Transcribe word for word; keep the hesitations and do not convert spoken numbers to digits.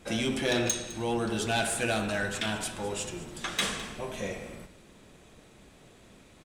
The U-pin roller does not fit on there, it's not supposed to. Okay.